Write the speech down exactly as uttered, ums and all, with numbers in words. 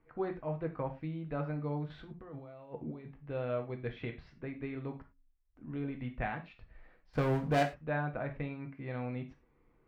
liquid of the coffee doesn't go super well with the with the chips. They they look really detached. So that that I think you know needs